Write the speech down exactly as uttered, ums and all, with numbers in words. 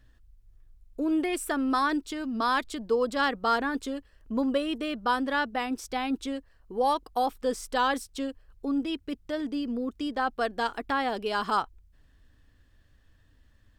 उं'दे सम्मान च मार्च दो ज्हार बारां च मुंबई दे बांद्रा बैंडस्टैंड च वाक आफ द स्टार्स च उं'दी पित्तल दी मूरती दा पर्दा हटाया गेआ हा।